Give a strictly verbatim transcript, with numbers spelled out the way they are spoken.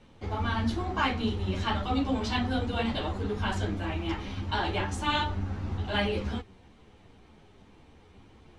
ประมาณช่วงปลายปีนี้ค่ะแล้วก็มีโปรโมชั่นเพิ่มด้วยถ้าเกิดว่าคุณลูกค้าสนใจเนี่ยอยากทราบรายละเอียดเพิ่ม